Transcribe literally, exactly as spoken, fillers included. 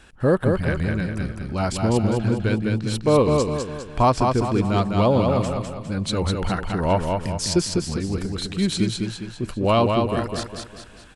Her companion at the last moment had been indisposed, positively not well enough, and so had packed her off insistently with excuses, with wild regrets.